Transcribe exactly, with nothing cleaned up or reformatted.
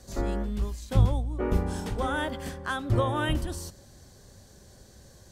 single soul. What I'm going to say